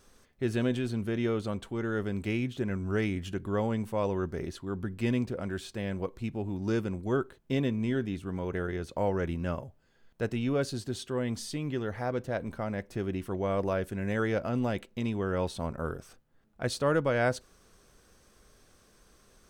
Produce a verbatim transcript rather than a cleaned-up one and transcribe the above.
His images and videos on Twitter have engaged and enraged a growing follower base. We're beginning to understand what people who live and work in and near these remote areas already know. That the U S is destroying singular habitat and connectivity for wildlife in an area unlike anywhere else on Earth. I started by asking